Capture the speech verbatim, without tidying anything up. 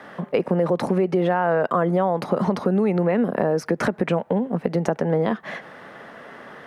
et qu'on ait retrouvé déjà euh, un lien entre, entre nous et nous-mêmes, euh, ce que très peu de gens ont, en fait, d'une certaine manière.